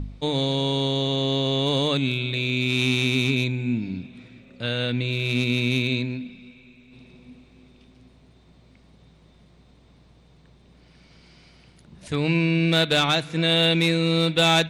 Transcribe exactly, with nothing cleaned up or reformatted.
آمين. ثم بعثنا من بعد